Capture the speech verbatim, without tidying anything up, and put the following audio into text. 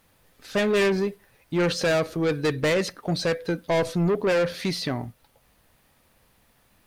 Familiarize yourself with the basic concept of nuclear fission.